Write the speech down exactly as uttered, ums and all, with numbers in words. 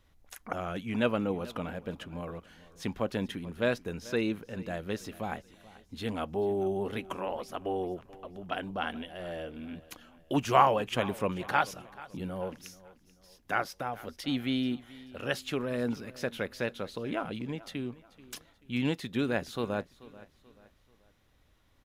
Uh, you never know what's going to happen tomorrow. It's important to invest and save and diversify. Jengabo Rick Ross, Abo Abu Ban Ban, um, Ujwao actually from Mikasa, you know, that stuff for T V, restaurants, et cetera, et cetera. So yeah, you need to, you need to do that so that